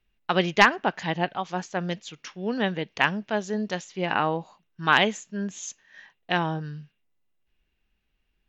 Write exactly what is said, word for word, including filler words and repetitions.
Aber die Dankbarkeit hat auch was damit zu tun, wenn wir dankbar sind, dass wir auch meistens ähm,